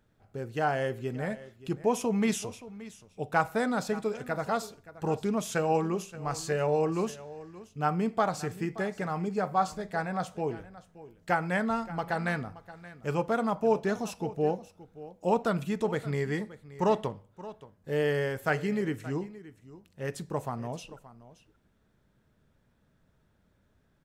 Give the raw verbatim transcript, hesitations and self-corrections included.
παιδιά έβγαινε, έβγαινε και πόσο μίσος. Ο καθένας έχει το... Καταρχάς, προτείνω σε όλους, σε μα σε όλους, σε όλους να μην παρασυρθείτε και να μην διαβάσετε κανένα spoiler. Κανένα, κανένα μα κανένα. Μα κανένα. Εδώ πέρα να πω ότι έχω σκοπό, όταν βγει το παιχνίδι, πρώτον, ε, θα γίνει review, έτσι προφανώς.